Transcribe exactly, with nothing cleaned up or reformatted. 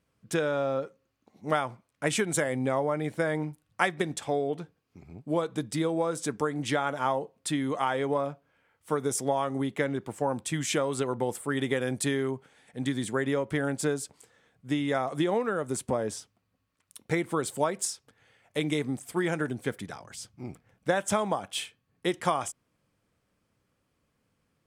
to, well, I shouldn't say I know anything. I've been told mm-hmm. what the deal was to bring John out to Iowa for this long weekend to perform two shows that were both free to get into and do these radio appearances. The uh, the owner of this place paid for his flights and gave him three hundred fifty dollars. Mm. That's how much it cost